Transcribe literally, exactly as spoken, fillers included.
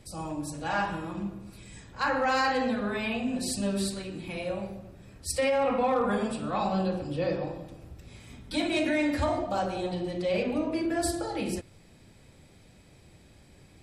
songs that I hum. I ride in the rain, the snow, sleet, and hail. Stay out of bar rooms or I'll end up in jail. Give me a green Colt by the end of the day, we'll be best buddies.